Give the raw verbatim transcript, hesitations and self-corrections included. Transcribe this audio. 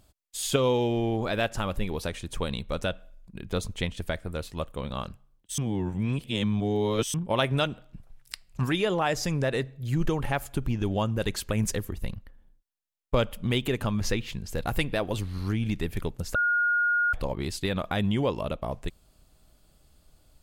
So at that time, I think it was actually twenty, but that it doesn't change the fact that there's a lot going on. Or like not realizing that it you don't have to be the one that explains everything, but make it a conversation instead. I think that was really difficult to start, obviously, and I knew a lot about the